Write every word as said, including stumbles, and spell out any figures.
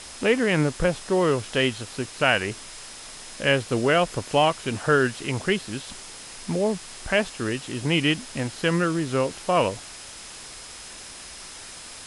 Later in the pastoral stage of society, as the wealth of flocks and herds increases, more pasturage is needed and similar results follow.